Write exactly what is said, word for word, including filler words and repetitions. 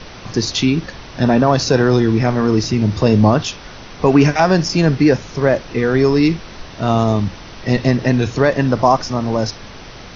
Cheek, and I know I said earlier we haven't really seen him play much, but we haven't seen him be a threat aerially, um, and, and, and a threat in the box nonetheless.